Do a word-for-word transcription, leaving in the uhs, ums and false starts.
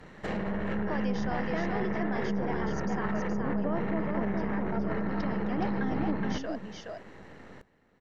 پادشاه جنگلی که مشغول اسب سواری بود را رها کرد و وارد جنگل انبوهی شد.